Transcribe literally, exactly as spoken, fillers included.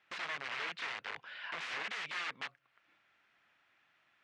사람을 할지라도 아, 근데 이게 막